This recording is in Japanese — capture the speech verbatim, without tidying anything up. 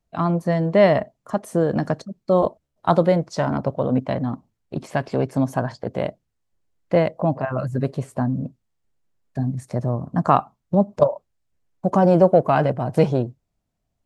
安全で、かつ、なんかちょっとアドベンチャーなところみたいな行き先をいつも探してて、で、今回はウズベキスタンに行ったんですけど、なんかもっと他にどこかあればぜひ